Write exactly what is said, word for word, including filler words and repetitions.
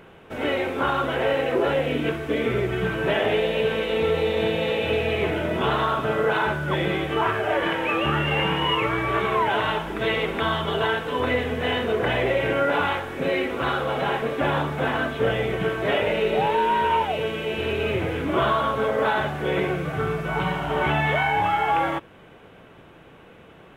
Hey, Mama, any way you feel. Hey, Mama, rock me. Rock me, Mama, like the wind and the rain. Rock me, Mama, like a southbound train. Hey, Mama, rock me.